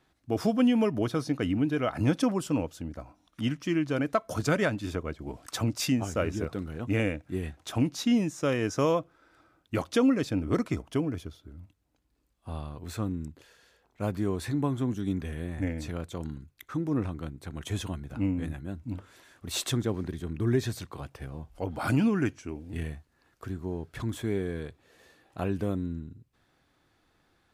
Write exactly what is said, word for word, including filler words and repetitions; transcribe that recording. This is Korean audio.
뭐 후보님을 모셨으니까 이 문제를 안 여쭤볼 수는 없습니다. 일주일 전에 딱 그 자리에 앉으셔가지고 정치인사에서. 아, 여기였던가요? 예. 예. 정치인사에서 역정을 내셨는데 왜 이렇게 역정을 내셨어요? 아, 우선 라디오 생방송 중인데 네. 제가 좀 흥분을 한 건 정말 죄송합니다. 음. 왜냐하면 음. 우리 시청자분들이 좀 놀라셨을 것 같아요. 어, 많이 놀랬죠. 예. 그리고 평소에 알던